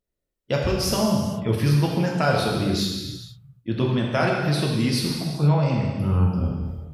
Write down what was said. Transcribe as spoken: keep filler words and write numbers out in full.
E a produção, eu fiz um documentário sobre isso. E o documentário que eu fiz sobre isso concorreu ao Emmy. Ah, tá.